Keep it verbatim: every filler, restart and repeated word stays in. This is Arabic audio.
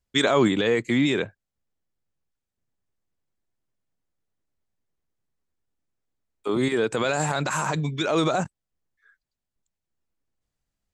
كبير قوي، لا هي كبيره. طويله، طب انا عندها حجم كبير قوي بقى.